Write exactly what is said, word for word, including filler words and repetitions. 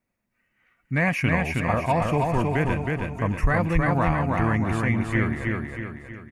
Nationals, Nationals are also, are also forbidden, forbidden from traveling around, around during the same period.